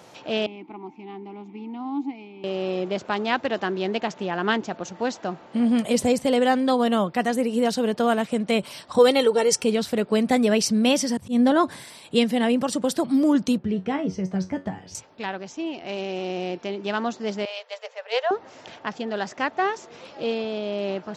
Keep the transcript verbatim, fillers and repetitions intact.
eh, promocionando los vinos eh, de España, pero también de Castilla-La Mancha, por supuesto. Uh-huh. Estáis celebrando, bueno, catas dirigidas sobre todo a la gente joven en lugares que ellos frecuentan. Lleváis meses haciéndolo y en Fenavín, por supuesto, multiplicáis estas catas. Claro que sí. Eh, te, llevamos desde, desde febrero haciendo las catas, eh, pues